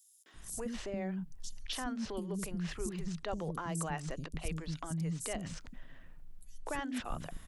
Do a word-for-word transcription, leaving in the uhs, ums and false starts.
With there, Chancellor looking through his double eyeglass at the papers on his desk. Grandfather.